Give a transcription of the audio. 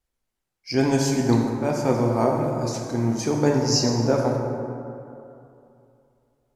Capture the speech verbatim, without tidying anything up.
Je ne suis donc pas favorable à ce que nous urbanisions d'avant.